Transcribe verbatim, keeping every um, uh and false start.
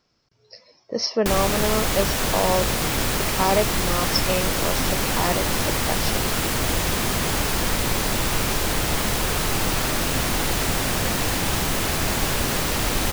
This phenomenon is called saccadic masking or saccadic suppression.